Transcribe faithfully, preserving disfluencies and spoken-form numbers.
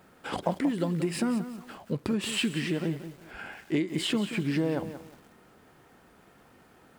En plus, dans le dessin, on peut suggérer. Et, et si on suggère